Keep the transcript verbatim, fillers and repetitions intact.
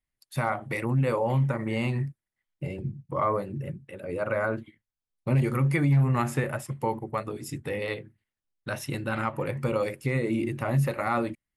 O sea, ver un león también en, wow, en, en- en la vida real. Bueno, yo creo que vi uno hace, hace poco cuando visité la hacienda Nápoles, pero es que y estaba encerrado